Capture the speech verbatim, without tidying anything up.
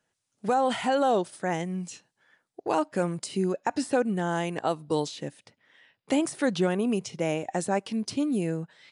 Well, hello, friend. Welcome to episode nine of Bullshift. Thanks for joining me today as I continue